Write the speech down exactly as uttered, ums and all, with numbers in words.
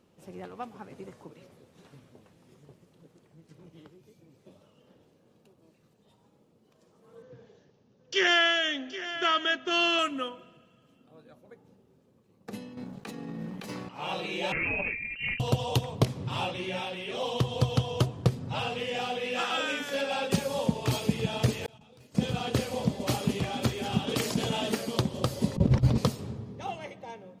Enseguida lo vamos a ver y descubrir. ¿Quién? ¡Dame tono! Ali, ali, oh, ali, ali, oh, ali, ali, ali, se la llevó, ali, ali, se la llevó, ali, ali, ali, se la llevó. ¡Chao, mexicano!